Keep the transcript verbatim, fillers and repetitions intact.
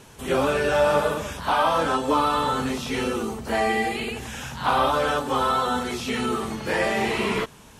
Your love, all I want is you, babe. All I want is you, babe.